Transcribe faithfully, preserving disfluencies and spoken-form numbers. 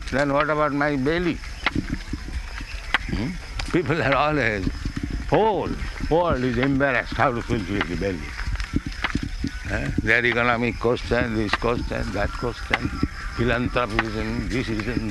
Then what about my belly? Hmm? People are always, whole world is embarrassed how to fulfill the belly. Eh? Their economic question, this question, that question, philanthropism, this is